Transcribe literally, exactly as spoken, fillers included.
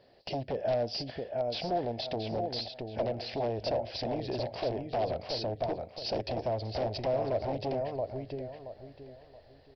Keep it as, keep it as small instalments and then fly it off. So use it as a credit balance. So put, say, two thousand pounds down like we do.